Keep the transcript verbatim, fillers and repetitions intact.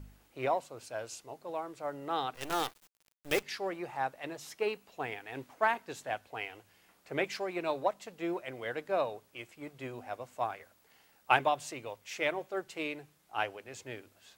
He also says smoke alarms are not enough. Make sure you have an escape plan and practice that plan to make sure you know what to do and where to go if you do have a fire. I'm Bob Siegel, Channel thirteen Eyewitness News.